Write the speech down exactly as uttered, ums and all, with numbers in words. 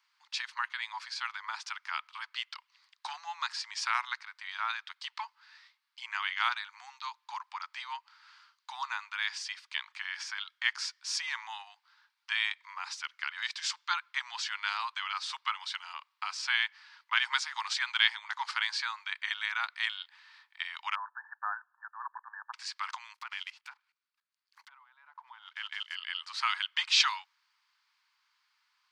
Chief Marketing Officer de Mastercard. Repito, cómo maximizar la creatividad de tu equipo y navegar el mundo corporativo con Andrés Zifken, que es el ex C M O de Mastercard. Y hoy estoy súper emocionado, de verdad súper emocionado. Hace varios meses que conocí a Andrés en una conferencia donde él era el eh, orador principal. Yo tuve la oportunidad de participar como un panelista, pero él era como el, el, el, el, el tú sabes, el big show.